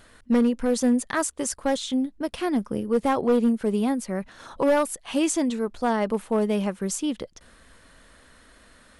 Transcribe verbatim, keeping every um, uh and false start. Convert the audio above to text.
Many persons ask this question mechanically without waiting for the answer, or else hasten to reply before they have received it.